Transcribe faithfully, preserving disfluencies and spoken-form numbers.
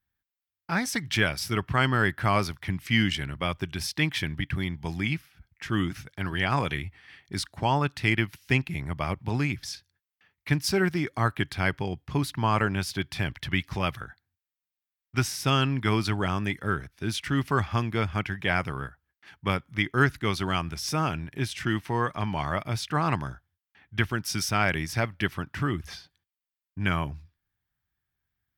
I suggest that a primary cause of confusion about the distinction between belief, truth, and reality is qualitative thinking about beliefs. Consider the archetypal postmodernist attempt to be clever. The sun goes around the earth is true for Hunga hunter-gatherer, but the earth goes around the sun is true for Amara astronomer. Different societies have different truths. No,